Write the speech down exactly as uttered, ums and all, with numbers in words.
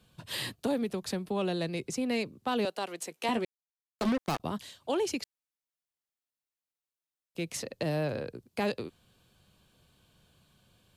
toimituksen puolelle, niin siinä ei paljon tarvitse kärviä mukavaa. Olisiko äh, käy,